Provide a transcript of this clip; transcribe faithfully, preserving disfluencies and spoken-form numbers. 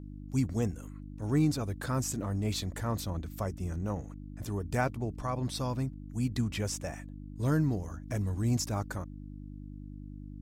We win them. Marines are the constant our nation counts on to fight the unknown. And through adaptable problem solving, we do just that. Learn more at marines dot com.